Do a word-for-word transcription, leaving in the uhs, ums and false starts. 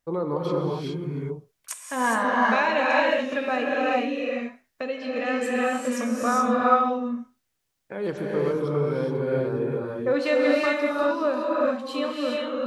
Zona Norte, Rio, Rio. Ah, para, para de ir pra Bahia. Para de graça, graça, São Paulo. Aí eu fui pra vários lugares, né? Eu já vi foto tua curtindo.